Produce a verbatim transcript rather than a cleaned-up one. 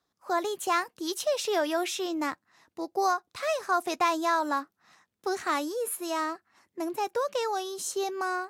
火力强的确是有优势呢，不过太耗费弹药了。不好意思呀，能再多给我一些吗？